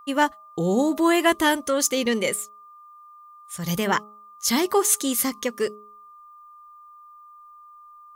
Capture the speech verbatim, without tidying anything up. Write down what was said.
はオーボエが担当しているんです。それではチャイコフスキー作曲